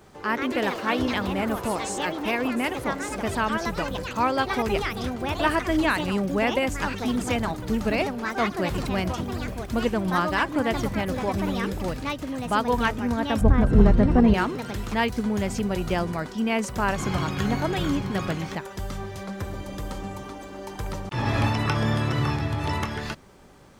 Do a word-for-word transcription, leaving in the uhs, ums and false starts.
Ating talakayin ang menopause at perimenopause kasama si Doctor Carla Collier. Lahat ng yan ngayong Huwebes at fifteen ng Oktubre taong twenty twenty. Magandang umaga, Claudette Centeno po ang inyong lingkod. Bago ang ating mga tampok na ulat at panayam, narito muna si Maridel Martinez para sa mga pinakamainit na balita.